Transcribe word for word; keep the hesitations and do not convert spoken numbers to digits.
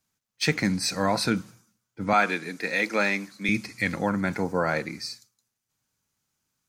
Chickens are also divided into egg-laying, meat, and ornamental varieties.